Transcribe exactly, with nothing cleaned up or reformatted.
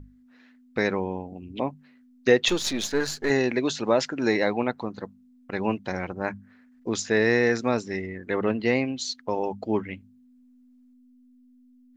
pero no. De hecho, si a usted eh, le gusta el básquet, le hago una contrapregunta, ¿verdad? ¿Usted es más de LeBron James o Curry?